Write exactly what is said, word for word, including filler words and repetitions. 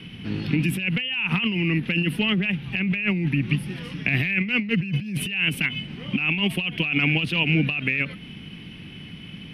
nti se ebe ya hanom no mpanyefo hwe embe hu bibi eh mem bibi nsi ansa na amanfo ato anamo se omo ba be